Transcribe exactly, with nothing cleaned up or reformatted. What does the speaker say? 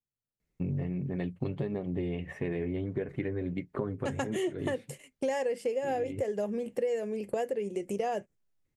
en, en- en el punto en donde se debía invertir en el Bitcoin, por ejemplo, y, Claro, llegaba, viste, y al dos mil tres, dos mil cuatro y le tiraba